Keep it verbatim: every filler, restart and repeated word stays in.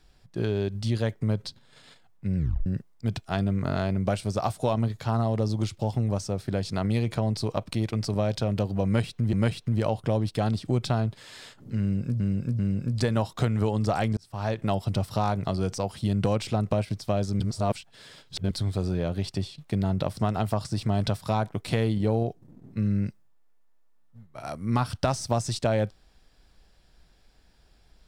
äh, direkt mit, mit einem, einem beispielsweise Afroamerikaner oder so gesprochen, was da vielleicht in Amerika und so abgeht und so weiter. Und darüber möchten wir, möchten wir auch, glaube ich, gar nicht urteilen. Dennoch können wir unser eigenes Verhalten auch hinterfragen. Also jetzt auch hier in Deutschland beispielsweise, beziehungsweise ja richtig genannt, auf man einfach sich mal hinterfragt, okay, yo, mh, macht das, was ich da jetzt